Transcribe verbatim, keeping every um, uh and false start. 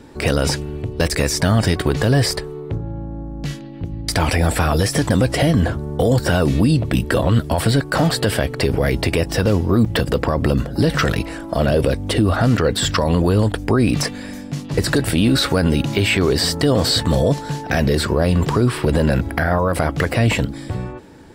Killers, let's get started with the list. Starting off our list at number ten, author We'd Be Gone offers a cost-effective way to get to the root of the problem, literally, on over two hundred strong-willed breeds. It's good for use when the issue is still small and is rainproof within an hour of application.